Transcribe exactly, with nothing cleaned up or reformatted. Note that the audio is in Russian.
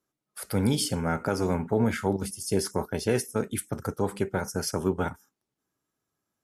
В Тунисе мы оказываем помощь в области сельского хозяйства и в подготовке процесса выборов.